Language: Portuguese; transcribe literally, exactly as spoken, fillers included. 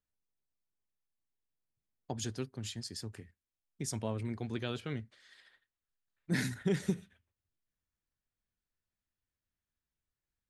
Objetor de consciência, isso é o quê? Isso são palavras muito complicadas para mim.